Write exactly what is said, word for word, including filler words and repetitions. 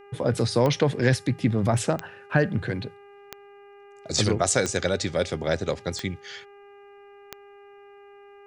als auch Sauerstoff respektive Wasser halten könnte. Also, also ich meine, Wasser ist ja relativ weit verbreitet auf ganz vielen